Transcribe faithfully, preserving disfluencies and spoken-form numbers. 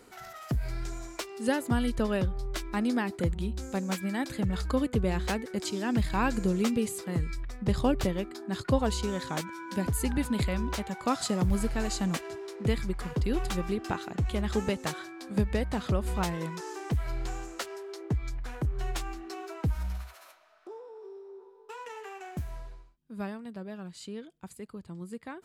זה הזמן להתעורר. אני מעט תדגי, ואני מזמינה אתכם לחקור איתי ביחד את שירי המחאה הגדולים בישראל. בכל פרק נחקור על שיר אחד, ואציג בפניכם את הכוח של המוזיקה לשנות, דרך ביקורתיות ובלי פחד, כי אנחנו בטח, ובטח לא פריירים. והיום נדבר על השיר "הפסיקו את המוזיקה",